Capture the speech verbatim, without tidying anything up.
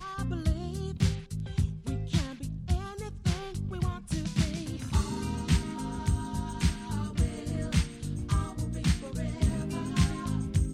I believe we can be anything we want to be. I will, I will be forever.